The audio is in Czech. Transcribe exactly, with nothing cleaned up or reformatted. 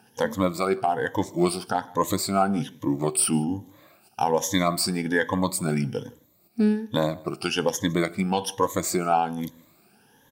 tak jsme vzali pár jako v úvozovkách profesionálních průvodců a vlastně nám se někdy jako moc nelíbili. Hmm. Ne, protože vlastně byli takový moc profesionální.